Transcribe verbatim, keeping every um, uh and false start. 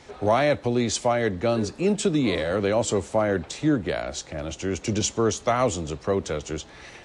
Riot police fired guns into the air. They also fired tear gas canisters to disperse thousands of protesters.